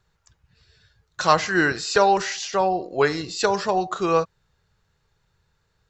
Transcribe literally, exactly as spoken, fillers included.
卡氏箫梢为箫梢科